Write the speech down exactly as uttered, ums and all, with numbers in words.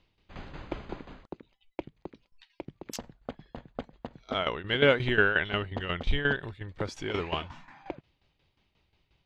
Uh, we made it out here, and now we can go in here, and we can press the other one.